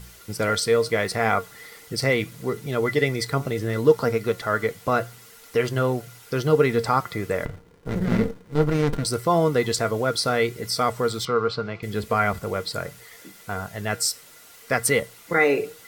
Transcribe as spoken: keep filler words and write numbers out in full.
that our sales guys have is, hey, we're you know we're getting these companies and they look like a good target, but there's no there's nobody to talk to there. Mm-hmm. Nobody answers the phone. They just have a website. It's software as a service, and they can just buy off the website, uh, and that's that's it. Right.